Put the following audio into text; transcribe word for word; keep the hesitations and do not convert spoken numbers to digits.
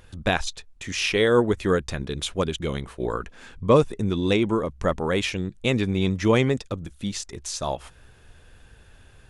Best to share with your attendants what is going forward, both in the labor of preparation and in the enjoyment of the feast itself.